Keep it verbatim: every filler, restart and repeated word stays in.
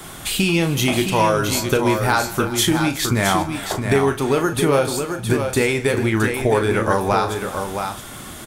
P M G guitars, P M G guitars that we've had for we've two, had weeks, for now. two weeks now. They were delivered they to were us delivered to the us day that we recorded our last.